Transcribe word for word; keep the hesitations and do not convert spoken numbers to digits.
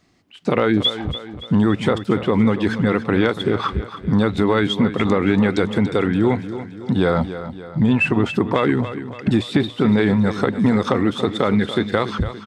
Стараюсь не участвовать во многих мероприятиях, не отзываюсь на предложение дать интервью. Я меньше выступаю. Естественно, я не нахожусь в социальных сетях.